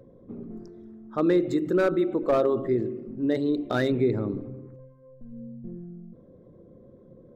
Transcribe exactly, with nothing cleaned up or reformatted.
हमें जितना भी पुकारो फिर नहीं आएंगे हम।